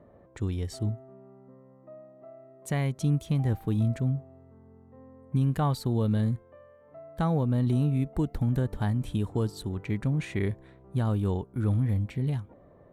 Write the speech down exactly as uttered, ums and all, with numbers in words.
主耶稣。在今天的福音中，您告诉我们，当我们临于不同的团体或组织中时，要有容人之量，